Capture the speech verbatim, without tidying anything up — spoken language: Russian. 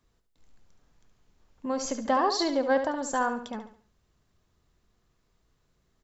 мы всегда жили в этом замке